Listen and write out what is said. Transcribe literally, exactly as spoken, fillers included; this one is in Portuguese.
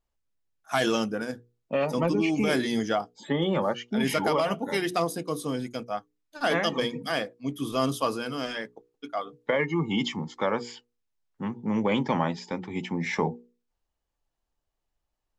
Highlander, né? É, São tudo que... velhinho já. Sim, eu acho que eles enjoa, acabaram né, porque eles estavam sem condições de cantar. É, é também. É, muitos anos fazendo é complicado. Perde o ritmo, os caras não, não aguentam mais tanto ritmo de show.